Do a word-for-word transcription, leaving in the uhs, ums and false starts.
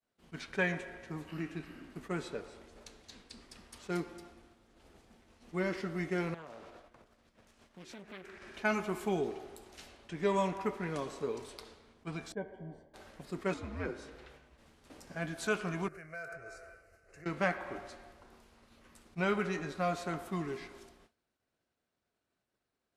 which claimed to have completed the process. So, where should we go now? We simply cannot afford to go on crippling ourselves with acceptance of the present mess. And it certainly would be madness to go backwards. Nobody is now so foolish